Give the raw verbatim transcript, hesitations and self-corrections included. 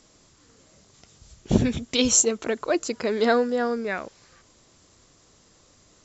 песня про котика мяу мяу мяу